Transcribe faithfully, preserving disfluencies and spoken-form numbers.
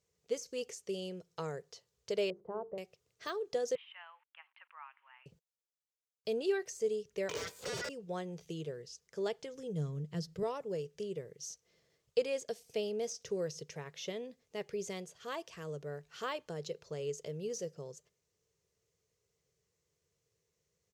This week's theme, art. Today's topic, how does a show get to Broadway? In New York City, there are forty-one theaters, collectively known as Broadway theaters. It is a famous tourist attraction that presents high-caliber, high-budget plays and musicals.